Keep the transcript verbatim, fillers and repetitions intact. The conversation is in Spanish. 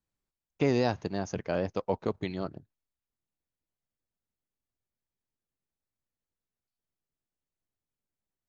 ¿Qué ideas tenés acerca de esto o qué opiniones?